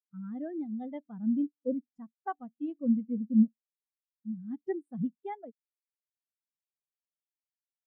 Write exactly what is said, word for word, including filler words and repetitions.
ആരോ ഞങ്ങളുടെ പറമ്പിൽ ഒരു ചത്ത പട്ടിയെ കൊണ്ടിട്ടിരിക്കുന്നു. നാറ്റം സഹിക്കാൻ വയ്യ.